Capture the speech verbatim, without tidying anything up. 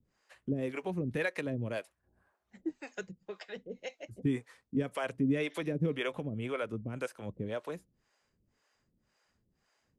La de Grupo Frontera que la de Morat. No te puedo creer. Sí, y a partir de ahí pues ya se volvieron como amigos las dos bandas, como que vea pues.